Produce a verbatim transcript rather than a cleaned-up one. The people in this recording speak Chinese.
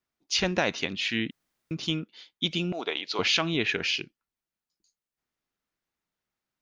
千代田区厅一丁目的一座商业设施。